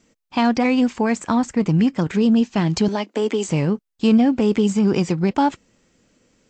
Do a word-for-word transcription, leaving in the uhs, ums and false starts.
How dare you force Oscar the Miko Dreamy fan to like Baby Zoo? You know Baby Zoo is a ripoff.